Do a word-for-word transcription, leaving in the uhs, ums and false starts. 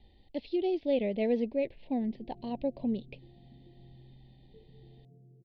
A few days later, there was a great performance at the Opera Comique.